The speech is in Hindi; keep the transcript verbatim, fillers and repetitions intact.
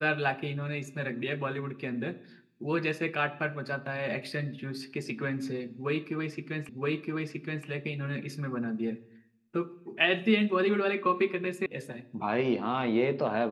सर लाके इन्होंने इसमें रख दिया है बॉलीवुड के अंदर। वो जैसे काट फाट मचाता है, एक्शन जूस के सीक्वेंस है, वही के वही सीक्वेंस वही के वही सीक्वेंस लेके इन्होंने इसमें बना दिया है। तो एट द एंड बॉलीवुड वाले कॉपी करने से ऐसा है भाई। हाँ ये तो है।